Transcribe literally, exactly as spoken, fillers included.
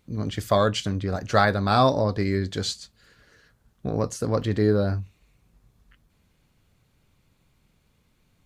once you forage them, do you like dry them out, or do you just, well, what's the, what do you do there?